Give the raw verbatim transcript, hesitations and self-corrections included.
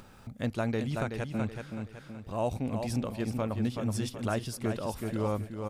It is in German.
entlang der Lieferketten brauchen und die sind auf jeden Fall noch nicht in Sicht. Gleiches gilt auch für